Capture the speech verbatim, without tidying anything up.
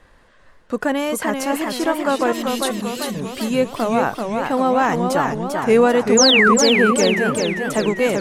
북한의 사 차 핵실험과 관련된 비핵화와 평화와 안정, 대화를 통한 문제 해결 등 자국의